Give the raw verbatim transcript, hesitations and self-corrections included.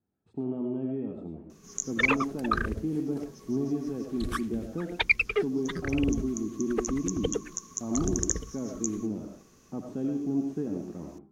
нам навязаны, когда мы сами хотели бы навязать им себя так, чтобы они были периферией, а мы, каждый из нас, абсолютным центром.